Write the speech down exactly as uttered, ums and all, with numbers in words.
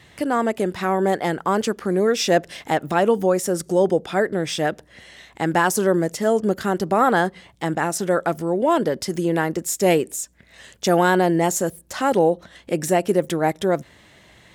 economic empowerment and entrepreneurship at Vital Voices Global Partnership, Ambassador Mathilde Mukantabana, Ambassador of Rwanda to the United States, Joanna Nesseth Tuttle, Executive Director of